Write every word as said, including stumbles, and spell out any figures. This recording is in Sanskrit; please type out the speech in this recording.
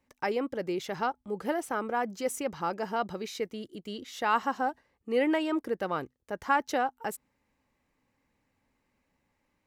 अयं प्रदेशः मुघलसाम्राज्यस्य भागः भविष्यति इति शाहः निर्णयं कृतवान्, तथा च अस्य